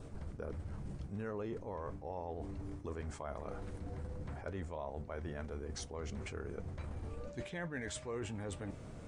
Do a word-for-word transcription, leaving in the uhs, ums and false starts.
that nearly or all living phyla had evolved by the end of the explosion period. The Cambrian explosion has been